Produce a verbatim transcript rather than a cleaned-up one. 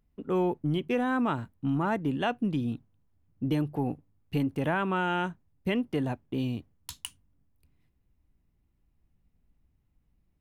ɗo nyiɓiraama maadi laɓndi nden ko pentiraama pente laɓɗe.